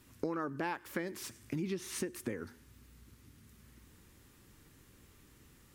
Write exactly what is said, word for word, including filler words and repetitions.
on our back fence, and he just sits there.